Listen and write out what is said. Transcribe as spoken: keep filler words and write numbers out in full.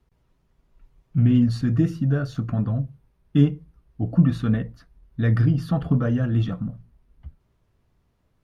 Mais il se décida cependant, et, au coup de sonnette, la grille s'entre-bâilla légèrement.